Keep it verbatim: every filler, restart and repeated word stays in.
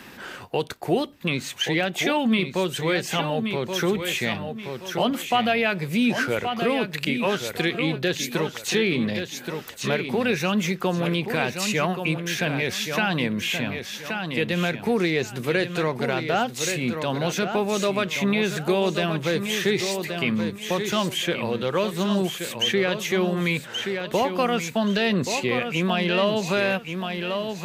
Od kłótni z przyjaciółmi po złe samopoczucie. On wpada jak wicher, krótki, ostry i destrukcyjny. Merkury rządzi komunikacją i przemieszczaniem się. Kiedy Merkury jest w retrogradacji, to może powodować niezgodę we wszystkim, począwszy od rozmów z przyjaciółmi, po korespondencje e-mailowe,